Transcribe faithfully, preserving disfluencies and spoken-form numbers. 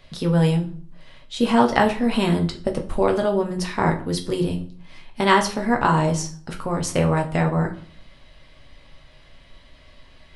Thank you, William. She held out her hand, but the poor little woman's heart was bleeding, and as for her eyes, of course they were at their work.